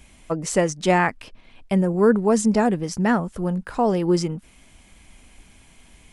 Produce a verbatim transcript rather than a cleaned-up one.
says Jack, and the word wasn't out of his mouth when Collie was in